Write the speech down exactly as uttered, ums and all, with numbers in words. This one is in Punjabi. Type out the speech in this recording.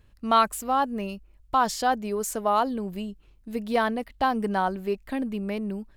ਮਾਰਕਸਵਾਦ ਨੇ ਭਾਸ਼ਾ ਦਿਓ ਸਵਾਲ ਨੂੰ ਵੀ ਵਿਗਿਆਨਕ ਢੰਗ ਨਾਲ ਵੇਖਣ ਦੀ ਮੈਨੂੰ